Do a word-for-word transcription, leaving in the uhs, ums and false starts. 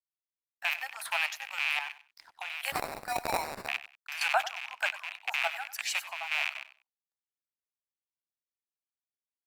Pewnego słonecznego dnia Oliwiera pukał po oknie, gdy zobaczył grupę królików bawiących się w chowanego.